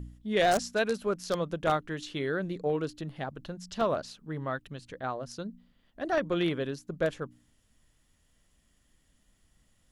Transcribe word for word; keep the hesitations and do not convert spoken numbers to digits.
Yes, that is what some of the doctors here and the oldest inhabitants tell us, remarked Mister Allison, and I believe it is the better